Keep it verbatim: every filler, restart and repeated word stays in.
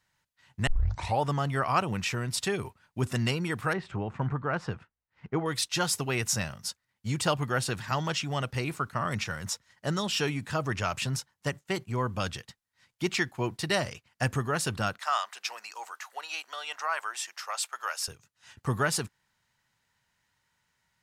Now, call them on your auto insurance too with the Name Your Price tool from Progressive. It works just the way it sounds. You tell Progressive how much you want to pay for car insurance, and they'll show you coverage options that fit your budget. Get your quote today at Progressive dot com to join the over twenty-eight million drivers who trust Progressive. Progressive.